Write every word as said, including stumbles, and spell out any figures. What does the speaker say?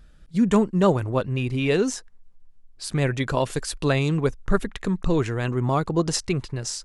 You don't know in what need he is," Smerdjakov explained with perfect composure and remarkable distinctness.